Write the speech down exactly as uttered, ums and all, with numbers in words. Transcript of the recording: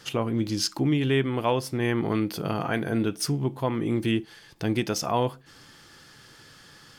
Schlauch irgendwie dieses Gummileben rausnehmen und äh, ein Ende zubekommen irgendwie, dann geht das auch.